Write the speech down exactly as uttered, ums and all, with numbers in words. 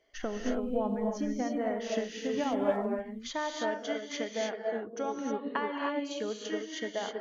首读我们今天的史诗要闻，沙特支持的武装与阿联酋支持的